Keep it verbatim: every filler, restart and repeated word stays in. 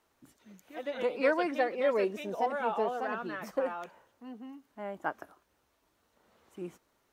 The, the earwigs pink, are earwigs and centipedes are centipedes. mm-hmm. I thought so. See.